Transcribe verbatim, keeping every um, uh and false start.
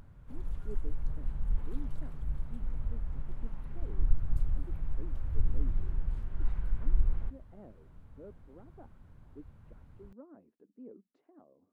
Her brother was just arrived at the hotel.